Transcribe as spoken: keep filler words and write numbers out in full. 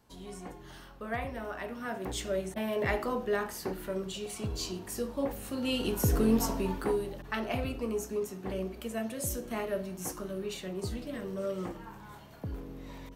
use it, but right now I don't have a choice, and I got black soap from Juicy Cheek, so hopefully it's going to be good and everything is going to blend, because I'm just so tired of the discoloration. It's really annoying.